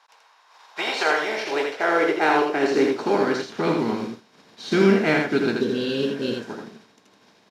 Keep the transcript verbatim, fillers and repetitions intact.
These are usually carried out as a chorus program soon after the D A A one.